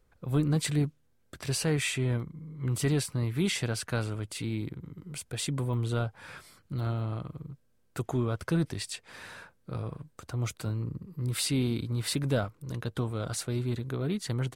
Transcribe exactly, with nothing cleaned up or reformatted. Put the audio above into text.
Вы начали потрясающие, интересные вещи рассказывать, и спасибо вам за э, такую открытость, э, потому что не все и не всегда готовы о своей вере говорить, а между